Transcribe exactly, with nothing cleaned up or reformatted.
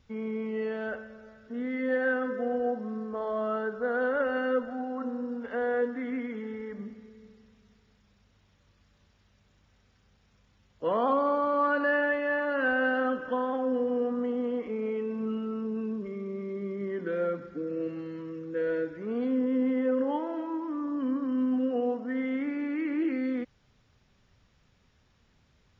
يَأْتِيَهُمْ عَذَابٌ أَلِيمٌ قَالَ يَا قَوْمِ إِنِّي لَكُمْ نَذِيرٌ مُّبِينٌ